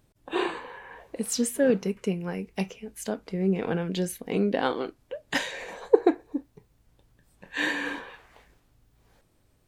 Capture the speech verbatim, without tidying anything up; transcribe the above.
It's just so addicting. Like, I can't stop doing it when I'm just laying down.